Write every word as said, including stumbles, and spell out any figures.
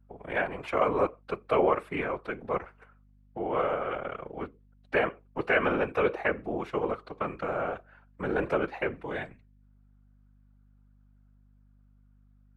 ويعني إن شاء الله تتطور فيها وتكبر و... وتعمل وتعمل اللي أنت بتحبه، وشغلك تبقى أنت من اللي أنت بتحبه يعني.